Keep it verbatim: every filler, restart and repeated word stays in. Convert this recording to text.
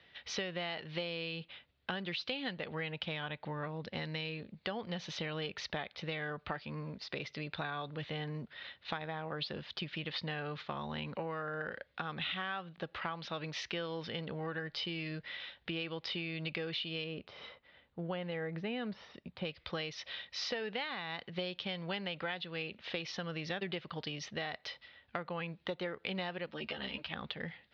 so that they understand that we're in a chaotic world and they don't necessarily expect their parking space to be plowed within five hours of two feet of snow falling, or um, have the problem-solving skills in order to be able to negotiate when their exams take place, so that they can, when they graduate, face some of these other difficulties that are going that they're inevitably going to encounter.